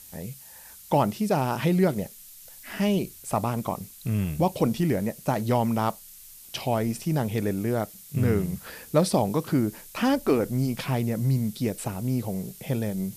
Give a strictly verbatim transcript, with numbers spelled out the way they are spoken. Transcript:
ก่อนที่จะให้เลือกเนี่ยให้สาบานก่อนว่าคนที่เหลือเนี่ยจะยอมรับช้อยส์ที่นางเฮเลนเลือกหนึ่งแล้วสองก็คือถ้าเกิดมีใครเนี่ยหมิ่นเกียรติสามีของเฮเลน